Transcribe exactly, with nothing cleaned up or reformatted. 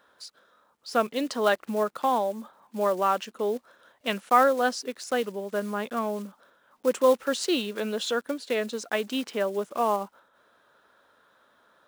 some intellect more calm, more logical, and far less excitable than my own, which will perceive in the circumstances I detail with awe,